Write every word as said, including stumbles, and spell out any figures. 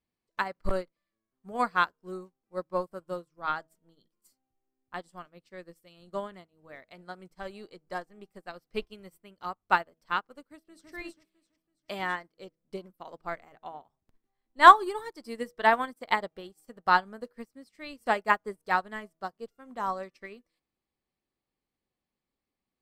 I put more hot glue where both of those rods meet. I just want to make sure this thing ain't going anywhere. And let me tell you, it doesn't, because I was picking this thing up by the top of the Christmas tree, and it didn't fall apart at all. Now, you don't have to do this, but I wanted to add a base to the bottom of the Christmas tree, so I got this galvanized bucket from Dollar Tree.